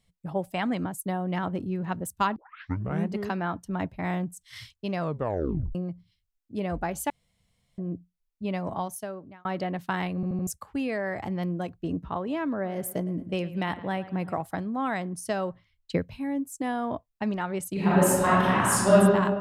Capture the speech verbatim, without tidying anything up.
your whole family must know now that you have this podcast. Mm-hmm. I had to come out to my parents, you know, about, you know, bisexual, and, you know, also now identifying as queer, and then like being polyamorous, and they've met like my girlfriend Lauren. So do your parents know? I mean, obviously you have this podcast. What's that?